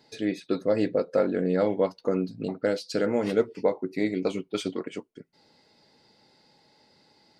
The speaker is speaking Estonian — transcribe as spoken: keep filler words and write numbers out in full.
servistatud vahipataljoni auvahtkond ning pärast tseremoonia lõppu pakuti kõigile tasuta sõdurisuppi.